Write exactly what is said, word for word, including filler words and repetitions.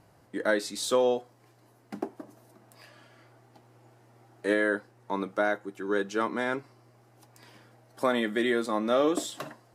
your icy sole, air on the back with your red Jumpman. Plenty of videos on those.